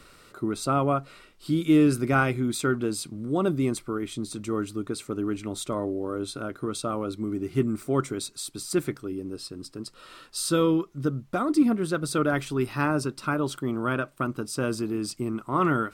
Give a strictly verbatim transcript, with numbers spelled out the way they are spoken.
Kurosawa. He is the guy who served as one of the inspirations to George Lucas for the original Star Wars, uh, Kurosawa's movie The Hidden Fortress, specifically in this instance. So the Bounty Hunters episode actually has a title screen right up front that says it is in honor